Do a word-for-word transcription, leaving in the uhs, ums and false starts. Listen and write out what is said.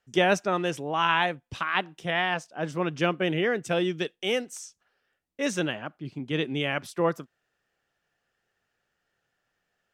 guest on this live podcast. I just want to jump in here and tell you that Ints is an app. You can get it in the App Store. It's a